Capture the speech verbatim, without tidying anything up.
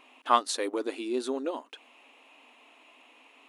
Can't say whether he is or not.